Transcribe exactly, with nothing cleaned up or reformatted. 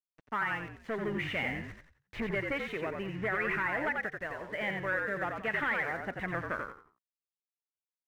find solutions to this issue of these very high electric bills, and we're, they're about to get higher on September first.